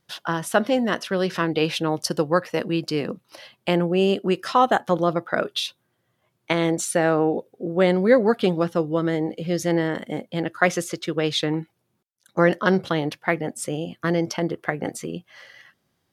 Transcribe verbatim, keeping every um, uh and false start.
uh, something that's really foundational to the work that we do. And we we call that the love approach. And so when we're working with a woman who's in a in a crisis situation or an unplanned pregnancy, unintended pregnancy,